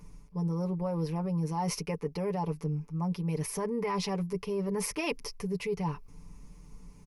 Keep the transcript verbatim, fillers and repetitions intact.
When the little boy was rubbing his eyes to get the dirt out of them, the monkey made a sudden dash out of the cave and escaped to the treetop.